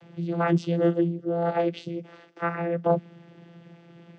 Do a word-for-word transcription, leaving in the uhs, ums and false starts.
一万七的一个 I P 太棒。